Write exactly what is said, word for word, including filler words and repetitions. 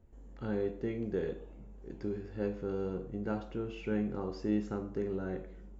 I think that to have a industrial strength I would say something like